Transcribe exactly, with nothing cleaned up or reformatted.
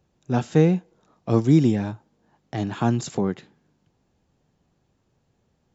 Lafe Aurelia and Hansford